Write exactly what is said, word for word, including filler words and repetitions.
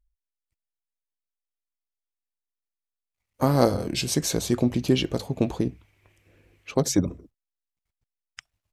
Ah, je sais que c'est assez compliqué, j'ai pas trop compris. Je crois que c'est dans...